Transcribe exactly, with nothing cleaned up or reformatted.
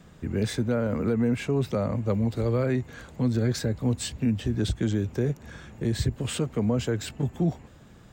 Eh bien, c'est dans, la même chose dans, dans mon travail. On dirait que c'est la continuité de ce que j'étais. Et c'est pour ça que moi, j'axe beaucoup